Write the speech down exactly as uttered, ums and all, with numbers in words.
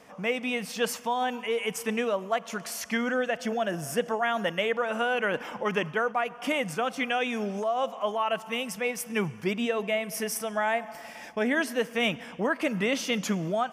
Maybe it's just fun. It's the new electric scooter that you want to zip around the neighborhood, or, or the dirt bike. Kids, don't you know you love a lot of things? Maybe it's the new video game system, right? Well, here's the thing. We're conditioned to want